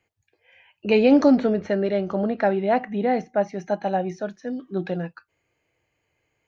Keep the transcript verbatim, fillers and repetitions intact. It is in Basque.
Gehien kontsumitzen diren komunikabideak dira espazio estatala bisortzen dutenak.